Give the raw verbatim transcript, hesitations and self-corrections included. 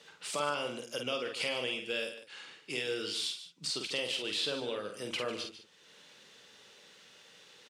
find another county that is substantially similar in terms of